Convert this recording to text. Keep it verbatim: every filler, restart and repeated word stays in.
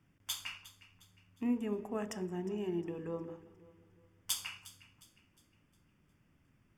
Mji mkuu wa Tanzania ni Dodoma.